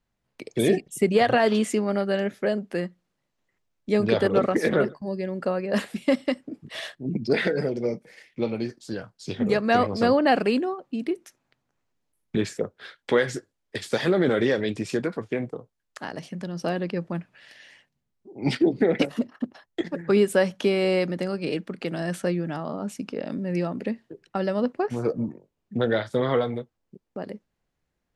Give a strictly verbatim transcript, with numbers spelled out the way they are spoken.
Sí, ¿Sí? sería rarísimo no tener frente. Y aunque Ya, es te lo verdad. Es rasuras, verdad, como que nunca va a quedar bien. ya, es verdad. La nariz, sí, ya, sí, es Ya verdad, me tienes hago, me hago razón. una rino y listo. Listo. Pues estás en la minoría, veintisiete por ciento. Ah, la gente no sabe lo que es bueno. Oye, ¿sabes qué? Me tengo que ir porque no he desayunado, así que me dio hambre. ¿Hablemos después? Venga, estamos hablando. Vale.